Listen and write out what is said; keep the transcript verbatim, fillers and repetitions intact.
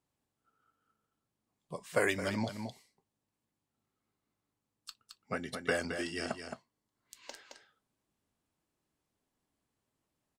but very, very minimal. minimal. Might need to bend the uh,